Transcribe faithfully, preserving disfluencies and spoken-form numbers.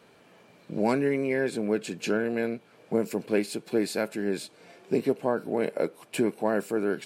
Wandering years in which a journeyman went from place to place after his Lincoln Park went uh, to acquire further